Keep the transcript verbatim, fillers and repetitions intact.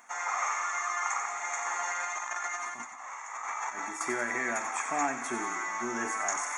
As you see right here, I'm trying to do this as